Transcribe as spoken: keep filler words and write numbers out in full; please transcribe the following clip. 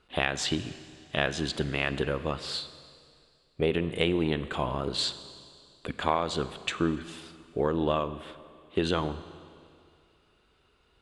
Has he, as is demanded of us, made an alien cause, the cause of truth or love, his own?